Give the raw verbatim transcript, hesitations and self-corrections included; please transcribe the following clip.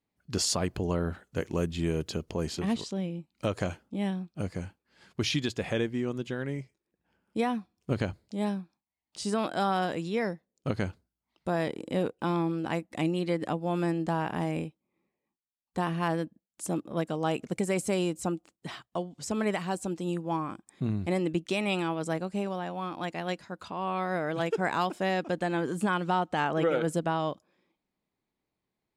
discipler that led you to places? Ashley. Okay. Yeah. Okay. Was she just ahead of you on the journey? Yeah. Okay. Yeah. She's on uh, a year. Okay. But it, um, I I needed a woman that I that had some like a like because they say some a, somebody that has something you want. Mm. And in the beginning, I was like, okay, well, I want like I like her car or like her outfit, but then it was, it's not about that. Like right. It was about